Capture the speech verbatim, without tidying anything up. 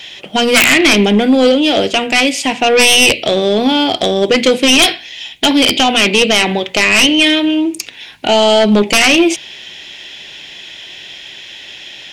hoang dã này mà nó nuôi giống như ở trong cái safari ở ở bên châu Phi á, nó sẽ cho mày đi vào một cái um, uh, một cái